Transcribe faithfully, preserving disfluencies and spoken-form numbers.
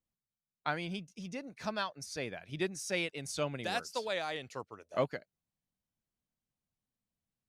I mean, he he didn't come out and say that. He didn't say it in so many That's words. That's the way I interpreted that. Okay.